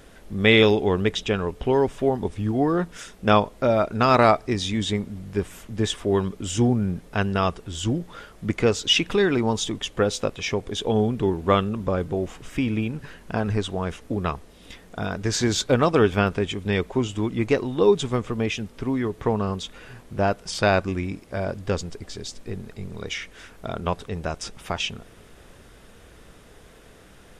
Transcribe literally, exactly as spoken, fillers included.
male or mixed general plural form of your. Now, uh, Nara is using the f this form zun and not zu, because she clearly wants to express that the shop is owned or run by both Filin and his wife Una. Uh, this is another advantage of Neokusdur. You get loads of information through your pronouns that sadly uh, doesn't exist in English, uh, not in that fashion.